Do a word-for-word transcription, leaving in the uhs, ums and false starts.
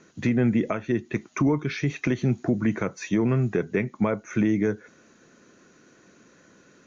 dienen die architekturgeschichtlichen Publikationen der Denkmalpflege